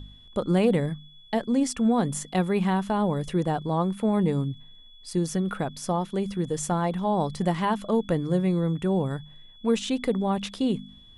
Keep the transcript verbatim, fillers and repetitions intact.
But later, at least once every half hour through that long forenoon, Susan crept softly through the side hall to the half-open living room door where she could watch Keith